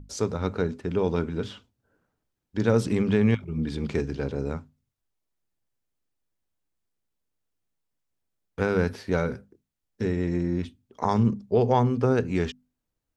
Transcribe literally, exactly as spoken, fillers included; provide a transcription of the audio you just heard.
daha kaliteli olabilir. Biraz imreniyorum bizim kedilere de. Evet ya, e, an, o anda